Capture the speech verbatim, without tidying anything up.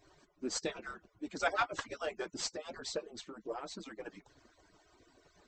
the standard, because I have a feeling that the standard settings for glasses are going to be